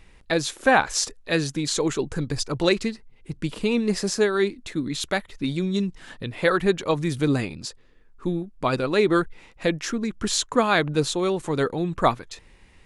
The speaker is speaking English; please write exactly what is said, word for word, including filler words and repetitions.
As fast as the social tempest ablated, it became necessary to respect the union and heritage of these villeins, who, by their labor, had truly prescribed the soil for their own profit.